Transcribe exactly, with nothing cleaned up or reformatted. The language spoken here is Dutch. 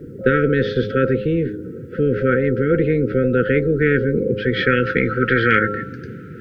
Daarom is de strategie voor vereenvoudiging van de regelgeving op zichzelf een goede zaak.